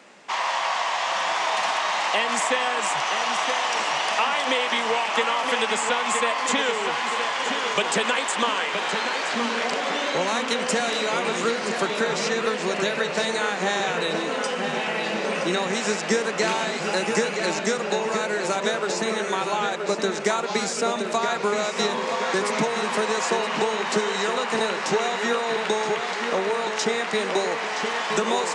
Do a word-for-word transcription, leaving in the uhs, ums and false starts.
And says, and says, I may be walking off into the sunset too, but tonight's mine. Well, I can tell you, I was rooting for Chris Shivers with everything I had, and you know, he's as good a guy, as good, as good a bull rider as I've ever seen in my life, but there's got to be some fiber of you that's pulling for this old bull too. You're looking at a twelve-year-old bull, a world champion bull. The most